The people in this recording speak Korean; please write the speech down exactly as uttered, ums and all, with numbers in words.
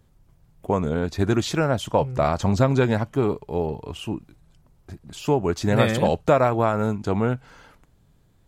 권을 제대로 실현할 수가 없다. 음. 정상적인 학교 어, 수, 수업을 진행할 네. 수가 없다라고 하는 점을